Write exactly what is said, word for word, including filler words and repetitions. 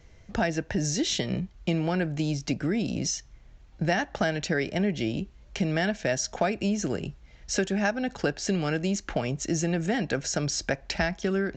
occupies a position in one of these degrees, that planetary energy can manifest quite easily. So to have an eclipse in one of these points is an event of some spectacular